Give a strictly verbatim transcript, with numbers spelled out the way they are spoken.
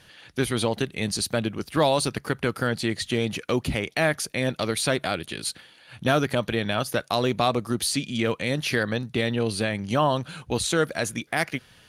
This resulted in suspended withdrawals at the cryptocurrency exchange O K X and other site outages. Now the company announced that Alibaba Group C E O and chairman Daniel Zhang Yang will serve as the acting